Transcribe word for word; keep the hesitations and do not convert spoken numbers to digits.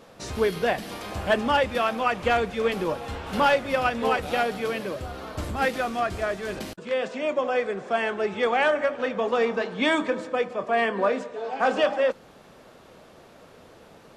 with that. And maybe I might goad you into it. Maybe I might goad you into it. Maybe I might goad you into it. Yes, you believe in families. You arrogantly believe that you can speak for families as if they're